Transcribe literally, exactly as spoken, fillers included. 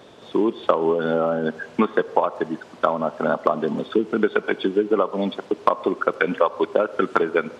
sau nu se poate discuta un asemenea plan de măsuri. Trebuie să precizez de la bun început faptul că pentru a putea să-l prezentăm